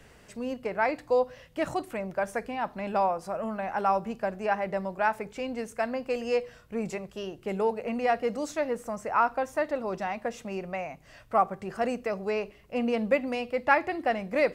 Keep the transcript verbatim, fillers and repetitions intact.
कश्मीर के राइट को कि खुद फ्रेम कर सकें अपने लॉज, और उन्होंने अलाउ भी कर दिया है डेमोग्राफिक चेंजेस करने के लिए रीजन की कि लोग इंडिया के दूसरे हिस्सों से आकर सेटल हो जाएं कश्मीर में, प्रॉपर्टी खरीदते हुए इंडियन बिड में कि टाइटन करें ग्रिप